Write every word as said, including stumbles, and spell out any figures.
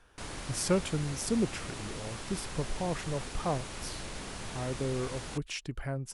a certain symmetry or disproportion of parts, either of which depends